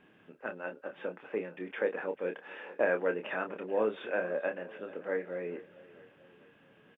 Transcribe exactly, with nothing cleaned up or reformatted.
and, and, and sympathy and do try to help out uh, where they can. But it was uh, an incident, a very, very